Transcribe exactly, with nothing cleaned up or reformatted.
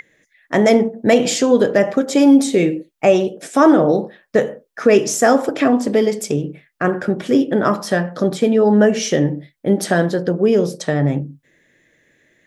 And then make sure that they're put into a funnel that creates self-accountability and complete and utter continual motion in terms of the wheels turning.